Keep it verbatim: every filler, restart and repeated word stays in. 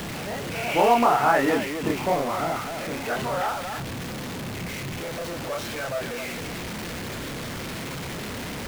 Vamos amarrar ele, tem como amarrar? Tem que amarrar.